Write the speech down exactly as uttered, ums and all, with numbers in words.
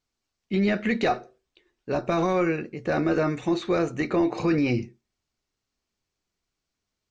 Il n'y a plus qu'à ! La parole est à Madame Françoise Descamps-Crosnier.